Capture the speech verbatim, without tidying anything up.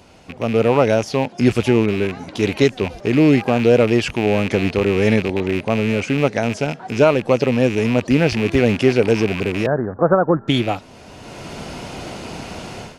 Quando era un ragazzo io facevo il chierichetto e lui, quando era vescovo anche a Vittorio Veneto, così, quando veniva su in vacanza, già alle quattro e mezza di mattina si metteva in chiesa a leggere il breviario. Cosa la colpiva?